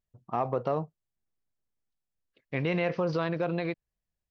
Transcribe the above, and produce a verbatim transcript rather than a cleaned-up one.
आप बताओ। Indian air force join करने की